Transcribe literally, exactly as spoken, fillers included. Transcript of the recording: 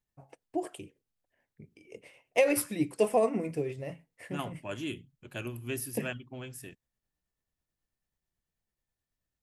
Por quê? Eu explico, tô falando muito hoje, né? Não, pode ir. Eu quero ver se você vai me convencer.